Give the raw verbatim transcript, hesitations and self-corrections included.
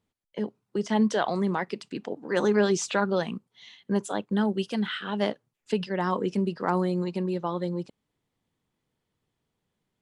it, we tend to only market to people really, really struggling. And it's like, no, we can have it figured out. We can be growing, we can be evolving, we can